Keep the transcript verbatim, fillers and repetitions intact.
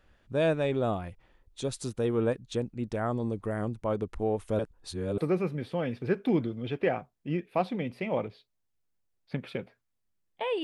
There they lie, just as they were let gently down on the ground by the poor fellow. Todas as missões, fazer tudo no G T A. E facilmente, cem horas. cem por cento. É